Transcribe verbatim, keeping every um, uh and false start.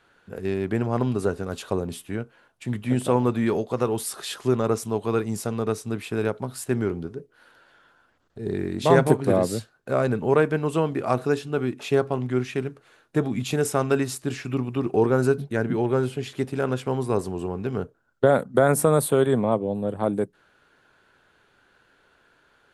Ee, benim hanım da zaten açık alan istiyor. Çünkü düğün E salonunda tabii. diyor o kadar o sıkışıklığın arasında o kadar insanın arasında bir şeyler yapmak istemiyorum dedi. Ee, şey Mantıklı abi. yapabiliriz. E, aynen orayı ben o zaman bir arkadaşımla bir şey yapalım görüşelim. De bu içine sandalyesidir şudur budur organize yani bir organizasyon şirketiyle anlaşmamız lazım o zaman değil mi? Ben, ben sana söyleyeyim abi, onları hallet.